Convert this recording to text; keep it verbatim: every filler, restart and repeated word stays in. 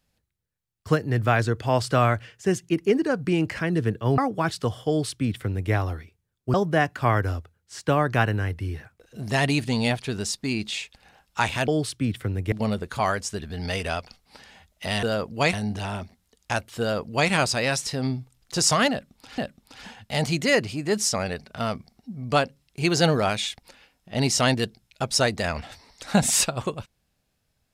Clinton advisor Paul Starr says it ended up being kind of an omen. Starr watched the whole speech from the gallery. When he held that card up, Starr got an idea. That evening after the speech, I had a whole speech from the one of the cards that had been made up. And, the White, and uh, at the White House, I asked him to sign it. And he did. He did sign it. Um, but he was in a rush, and he signed it upside down. So...